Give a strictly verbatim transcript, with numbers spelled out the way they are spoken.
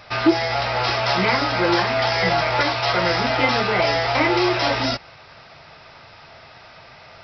Now relax and fresh from a weekend away, Andy is looking